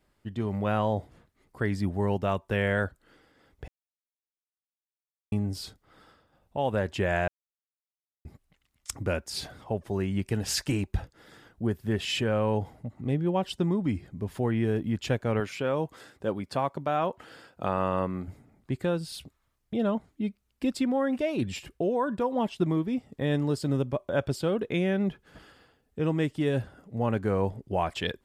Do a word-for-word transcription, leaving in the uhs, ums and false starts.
You're doing well. Crazy world out there. Pains, all that jazz. But hopefully you can escape with this show. Maybe watch the movie before you, you check out our show that we talk about. Um, because, you know, it gets you more engaged. Or don't watch the movie and listen to the episode, and it'll make you want to go watch it.